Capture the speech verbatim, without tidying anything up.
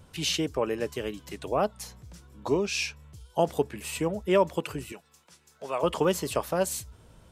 Pichet pour les latéralités droite, gauche, en propulsion et en protrusion. On va retrouver ces surfaces